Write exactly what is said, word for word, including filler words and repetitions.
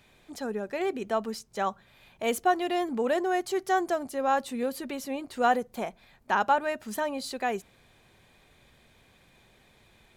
저력을 믿어보시죠. 에스파뇰은 모레노의 출전 정지와 주요 수비수인 두아르테, 나바로의 부상 이슈가 있습니다.